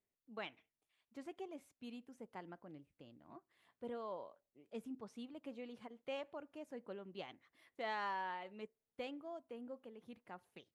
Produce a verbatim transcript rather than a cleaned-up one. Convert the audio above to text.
Bueno, yo sé que el espíritu se calma con el té, ¿no? Pero es imposible que yo elija el té porque soy colombiana. O sea, me tengo, tengo que elegir café.